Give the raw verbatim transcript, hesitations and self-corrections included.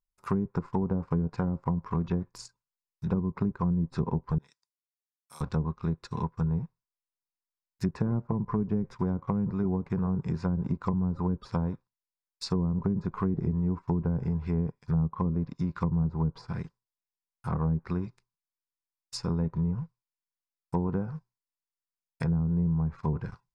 create a folder for your Terraform projects. Double click on it to open it. I'll double click to open it. The Terraform project we are currently working on is an e-commerce website. So I'm going to create a new folder in here and I'll call it e-commerce website. I'll right click, select new folder, and I'll name my folder.